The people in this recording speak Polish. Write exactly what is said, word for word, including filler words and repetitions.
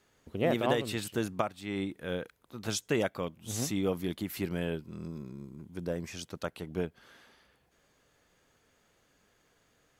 Nie, nie wydaje ci się, że to jest bardziej... To też ty jako mhm. C E O wielkiej firmy, wydaje mi się, że to tak jakby...